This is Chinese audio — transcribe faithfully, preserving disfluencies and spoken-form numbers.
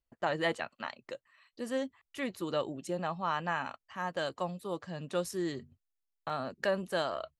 到底是在讲哪一个。就是剧组的舞监的话，那他的工作可能就是呃跟着